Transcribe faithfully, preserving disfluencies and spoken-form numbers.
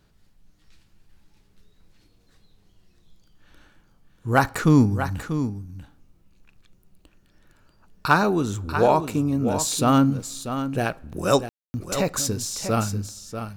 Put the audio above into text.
Raccoon. Raccoon. I was walking I was in walking the sun, the sun that welcome Texas, Texas sun. sun.